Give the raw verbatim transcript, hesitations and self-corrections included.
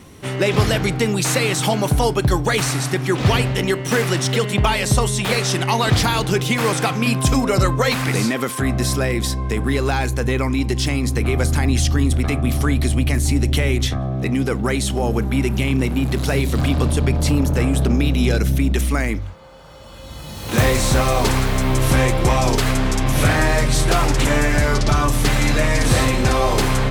Label everything we say as homophobic or racist. If you're white, then you're privileged, guilty by association. All our childhood heroes got me too'd or they're rapists. They never freed the slaves. They realized that they don't need the chains. They gave us tiny screens, we think we free cause we can't see the cage. They knew that race war would be the game they need to play. For people to big teams, they use the media to feed the flame. They so fake woke. Facts don't care about feelings. They know